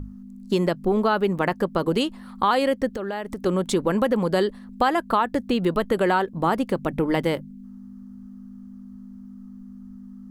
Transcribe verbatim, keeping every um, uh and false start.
இந்த பூங்காவின் வடக்குப் பகுதி ஆயிரத்து தொள்ளாயிரத்து தொண்ணூற்றி ஒன்பது முதல் பல காட்டுத்தீ விபத்துகளால் பாதிக்கப்பட்டுள்ளது.